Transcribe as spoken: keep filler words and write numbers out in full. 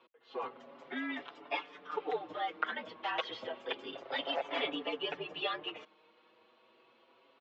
Mm, it's cool, but I'm into faster stuff lately, like Xfinity that gives me beyond gigs.